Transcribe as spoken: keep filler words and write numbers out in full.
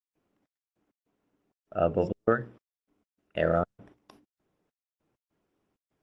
uh, Bulbasaur, Aeron,